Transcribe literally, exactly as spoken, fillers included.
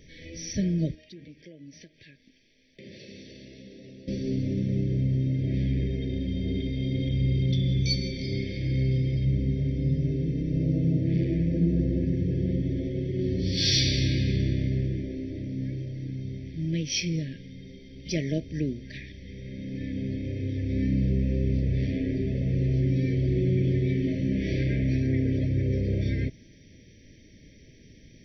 สงบอยู่ในกลงสักพักไม่เชื่ออย่าลบหลู่ค่ะ